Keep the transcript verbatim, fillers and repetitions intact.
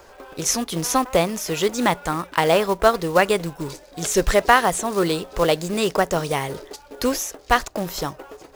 Ils sont une centaine ce jeudi matin à l'aéroport de Ouagadougou. Ils se préparent à s'envoler pour la Guinée équatoriale. Tous partent confiants.